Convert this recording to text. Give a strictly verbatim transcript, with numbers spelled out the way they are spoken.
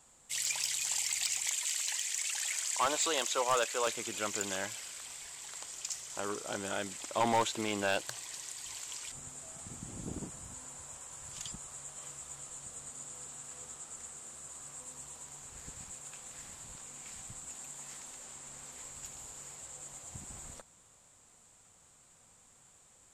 Honestly, I'm so hot I feel like I could jump in there. I, I mean, I almost mean that.